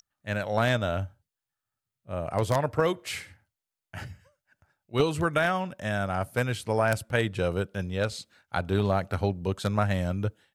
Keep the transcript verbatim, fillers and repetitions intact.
in Atlanta, uh, I was on approach. Wheels were down, and I finished the last page of it. And yes, I do like to hold books in my hand